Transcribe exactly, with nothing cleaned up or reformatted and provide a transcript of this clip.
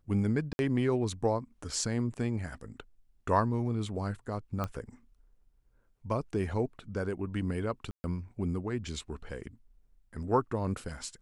When the midday meal was brought, the same thing happened. Dharmu and his wife got nothing. But they hoped that it would be made up to them when the wages were paid, and worked on fasting.